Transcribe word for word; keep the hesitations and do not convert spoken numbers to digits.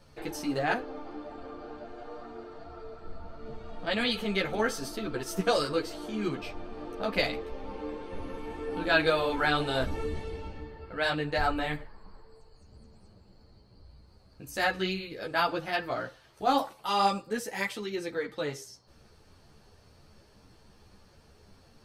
I could see that. I know you can get horses too, but it's still, it looks huge. Okay. We gotta go around the, around and down there. And sadly, not with Hadvar. Well, um, this actually is a great place.